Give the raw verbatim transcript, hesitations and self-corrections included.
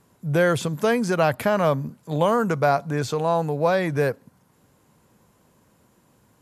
there are some things that I kind of learned about this along the way that